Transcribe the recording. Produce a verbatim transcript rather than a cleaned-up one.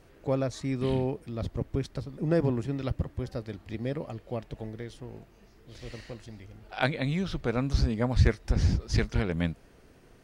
¿Cuál ha sido las propuestas, una evolución de las propuestas del primero al cuarto Congreso de los Pueblos Indígenas? Han, han ido superándose, digamos, ciertas, ciertos elementos.